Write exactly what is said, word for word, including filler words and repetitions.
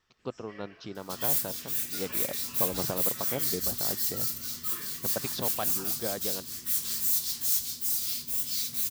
keturunan Cina Makassar kan, jadi ya, kalau masalah berpakaian bebas aja, yang penting sopan juga, jangan